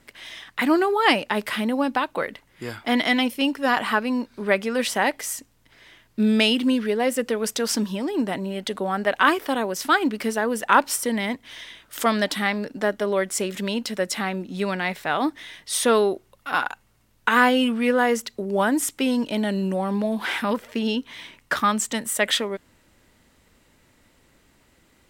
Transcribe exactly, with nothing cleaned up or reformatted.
I don't know why. I kind of went backward. Yeah. And and I think that having regular sex made me realize that there was still some healing that needed to go on, that I thought I was fine because I was abstinent from the time that the Lord saved me to the time you and I fell. So uh, I realized once being in a normal, healthy, constant sexual